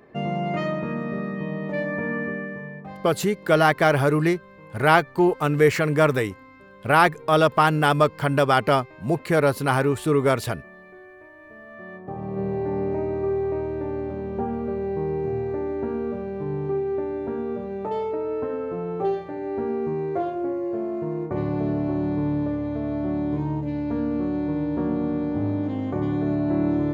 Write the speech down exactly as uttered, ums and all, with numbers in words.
पछि कलाकारहरूले रागको अन्वेषण गर्दै राग अलपान नामक खण्डबाट मुख्य रचनाहरू सुरु गर्छन्।